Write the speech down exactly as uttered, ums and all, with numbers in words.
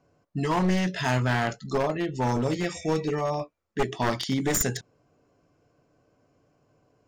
نام پروردگار والای خود را به پاکی بستایید.